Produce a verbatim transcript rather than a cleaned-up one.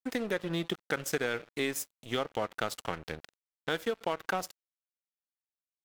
thing that you need to consider is your podcast content. Now, if your podcast